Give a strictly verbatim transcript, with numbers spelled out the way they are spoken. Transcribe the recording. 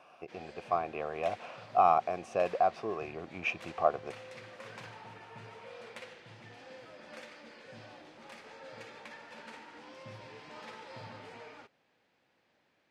in the defined area, uh, and said, absolutely, you're, you should be part of it.